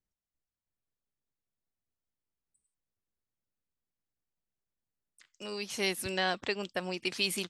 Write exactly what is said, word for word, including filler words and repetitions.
Uy, sí, es una pregunta muy difícil